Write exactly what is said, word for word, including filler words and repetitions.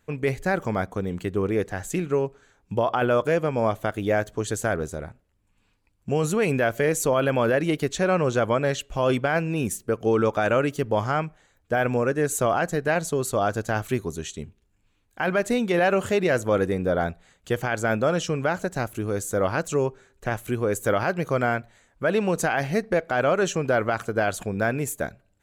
اون بهتر کمک کنیم که دوره تحصیل رو با علاقه و موفقیت پشت سر بذارن. موضوع این دفعه سوال مادریه که چرا نوجوانش پایبند نیست به قول و قراری که با هم در مورد ساعت درس و ساعت تفریح گذاشتیم. البته این گله رو خیلی از والدین دارن که فرزندانشون وقت تفریح و استراحت رو تفریح و استراحت میکنن ولی متعهد به قرارشون در وقت درس خوندن نیستن.